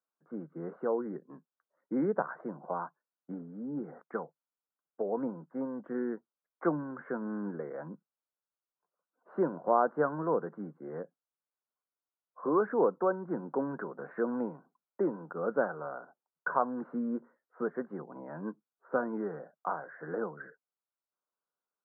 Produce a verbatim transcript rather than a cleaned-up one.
季节消陨，雨打杏花一夜骤。薄命今知终生怜。杏花将落的季节，和硕端静公主的生命定格在了康熙四十九年三月二十六日。